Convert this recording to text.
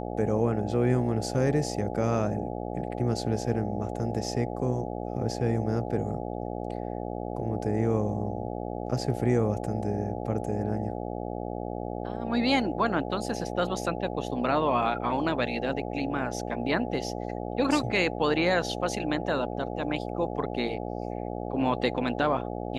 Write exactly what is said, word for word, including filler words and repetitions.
Pero bueno, yo vivo en Buenos Aires y acá el, el clima suele ser bastante seco, a veces hay humedad, pero como te digo, hace frío bastante parte del año. Ah, muy bien. Bueno, entonces estás bastante acostumbrado a, a una variedad de climas cambiantes. Yo creo Sí, que podrías fácilmente adaptarte a México porque, como te comentaba,